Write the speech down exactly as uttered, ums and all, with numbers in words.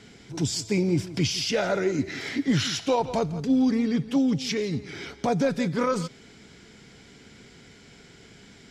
В пустыне, в пещеры, и что под бурей летучей, под этой грозой.